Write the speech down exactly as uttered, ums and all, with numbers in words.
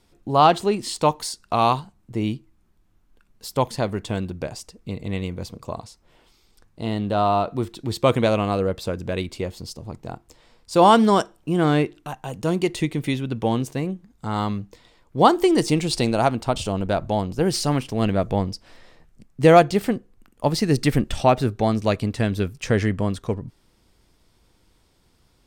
Largely, stocks are the stocks have returned the best in, in any investment class. And uh, we've we've spoken about that on other episodes about E T Fs and stuff like that. So I'm not, you know, I, I don't get too confused with the bonds thing. Um, one thing that's interesting that I haven't touched on about bonds, there is so much to learn about bonds. There are different, obviously there's different types of bonds, like in terms of treasury bonds, corporate